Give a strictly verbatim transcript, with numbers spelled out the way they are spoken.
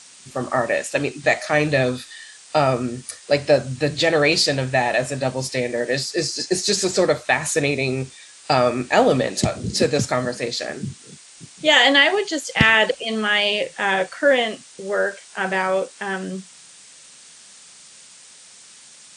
from artists. I mean, that kind of um, like the the generation of that as a double standard is is it's just a sort of fascinating um, element to, to this conversation. Yeah, and I would just add in my uh, current work about um,